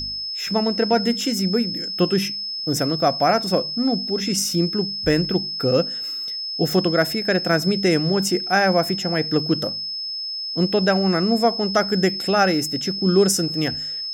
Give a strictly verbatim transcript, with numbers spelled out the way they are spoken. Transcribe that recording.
Și m-am întrebat de ce, zic, băi, totuși înseamnă că aparatul sau... Nu, pur și simplu pentru că o fotografie care transmite emoții, aia va fi cea mai plăcută. Întotdeauna nu va conta cât de clară este, ce culori sunt în ea.